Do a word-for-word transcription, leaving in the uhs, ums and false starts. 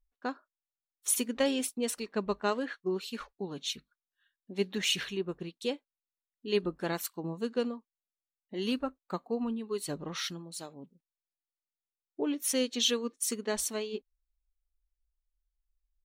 всегда есть несколько боковых глухих улочек, ведущих либо к реке, либо к городскому выгону, либо к какому-нибудь заброшенному заводу. Улицы эти живут всегда своей